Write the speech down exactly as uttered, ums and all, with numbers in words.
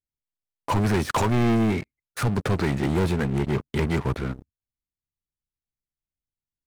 거기서 이제, 거기서부터도 이제 이어지는 얘기, 얘기거든.